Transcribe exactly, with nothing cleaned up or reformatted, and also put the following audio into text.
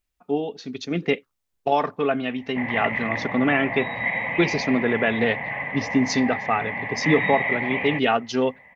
o semplicemente porto la mia vita in viaggio, no? Secondo me anche queste sono delle belle distinzioni da fare, perché se io porto la mia vita in viaggio